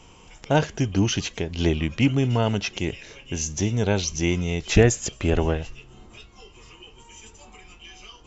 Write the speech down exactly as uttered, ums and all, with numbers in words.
Ах ты, душечка, для любимой мамочки, с день рождения, часть первая.